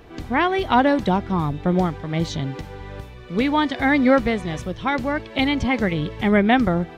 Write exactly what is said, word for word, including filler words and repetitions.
Crowley Auto dot com for more information. We want to earn your business with hard work and integrity, and remember,